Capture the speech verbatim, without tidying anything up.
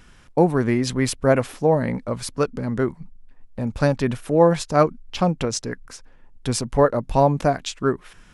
Over these we spread a flooring of split bamboo, and planted four stout chanta sticks to support a palm-thatched roof.